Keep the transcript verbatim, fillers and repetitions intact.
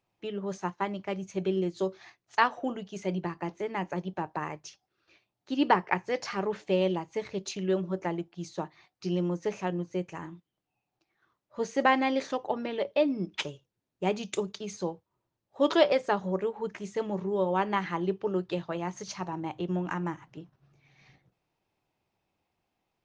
le ho sa fane ka ditshebeletso tsa ho lokisa dibaka tsena tsa dipapadi. Ke dibaka tse tharo fela tse kgethilweng ho tla lokiswa dilemo tse hlano tse tlang. Ho se bana le hlokomelo e ntle ya ditokiso ho tlo etsa hore ho tlise moruo wa naha le polokeho ya setjhaba maemong a mabe.